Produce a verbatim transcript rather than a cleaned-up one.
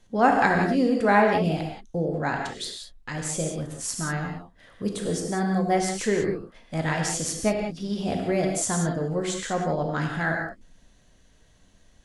"What are you driving at, Old Rogers?" I said with a smile, which was none the less true that I suspected he had read some of the worst trouble of my heart.